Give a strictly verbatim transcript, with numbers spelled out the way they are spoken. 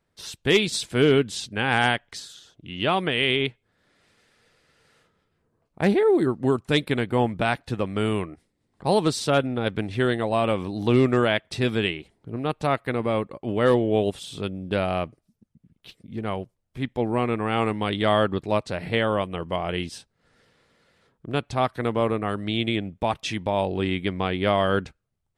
Space food snacks. Yummy. I hear we're, we're thinking of going back to the moon. All of a sudden, I've been hearing a lot of lunar activity. And I'm not talking about werewolves and, uh, you know, people running around in my yard with lots of hair on their bodies. I'm not talking about an Armenian bocce ball league in my yard.